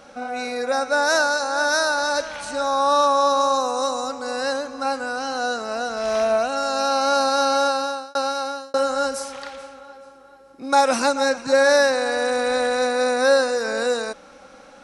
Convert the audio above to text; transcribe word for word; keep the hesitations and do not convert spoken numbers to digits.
می رود جان من است مرهم دل